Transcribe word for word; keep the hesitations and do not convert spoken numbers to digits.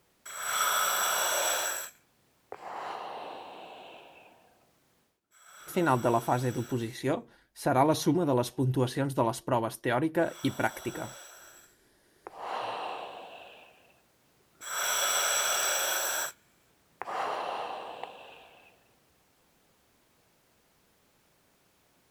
El final de la fase d'oposició serà la suma de les puntuacions de les proves teòrica i pràctica.